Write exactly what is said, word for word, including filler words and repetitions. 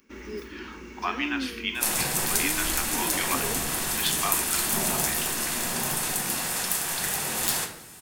Làmines fines colorides de color violat, més pàl·lides que el paper.